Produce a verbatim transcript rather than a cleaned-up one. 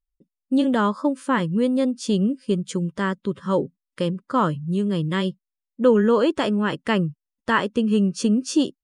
Nhưng đó không phải nguyên nhân chính khiến chúng ta tụt hậu, kém cỏi như ngày nay. Đổ lỗi tại ngoại cảnh, tại tình hình chính trị,